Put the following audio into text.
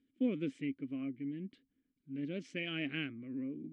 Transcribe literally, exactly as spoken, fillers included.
For the sake of argument, let us say I am a rogue.